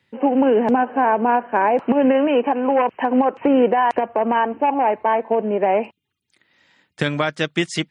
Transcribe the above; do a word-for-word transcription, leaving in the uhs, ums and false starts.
ทุกมือมาค้ามาขายมือนึงนี่คันรวมทั้งหมดสี่ด้านกับประมาณสองร้อยปลายคนนี่ได้ถึงว่าจะปิดสิบ